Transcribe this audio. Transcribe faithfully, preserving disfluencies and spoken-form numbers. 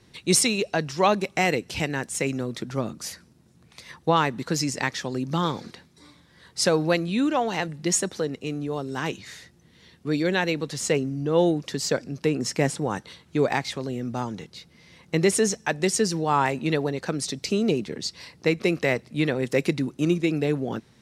You see, a drug addict cannot say no to drugs. Why? Because he's actually bound. So when you don't have discipline in your life, where you're not able to say no to certain things, guess what? You're actually in bondage. And this is uh, this is why, you know, when it comes to teenagers, they think that, you know, if they could do anything they want,